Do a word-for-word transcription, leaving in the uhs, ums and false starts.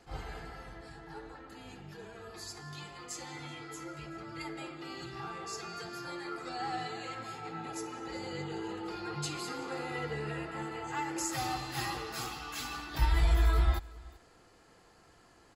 I'm a big girl, so give it time to people that make me hurt. Sometimes when I cry, it makes me better. I'm choosing better now that I accept that.